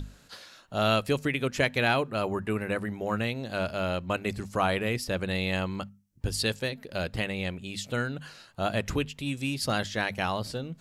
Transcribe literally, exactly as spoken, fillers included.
Uh, feel free to go check it out. Uh, we're doing it every morning, uh, uh, Monday through Friday, seven a.m. Pacific, uh, ten a.m. Eastern, uh, at Twitch T V slash Jack Allison.